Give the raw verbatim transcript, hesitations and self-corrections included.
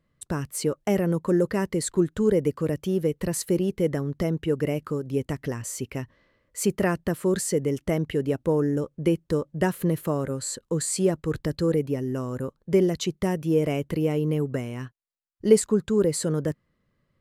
spazio erano collocate sculture decorative trasferite da un tempio greco di età classica. Si tratta forse del tempio di Apollo, detto Dafneforos, ossia portatore di alloro, della città di Eretria in Eubea. Le sculture sono da